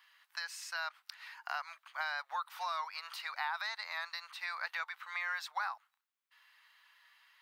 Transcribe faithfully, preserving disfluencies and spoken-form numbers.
this uh, um, uh, workflow into Avid and into Adobe Premiere as well.